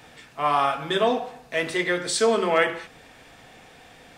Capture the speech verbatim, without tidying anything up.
uh, middle and take out the solenoid.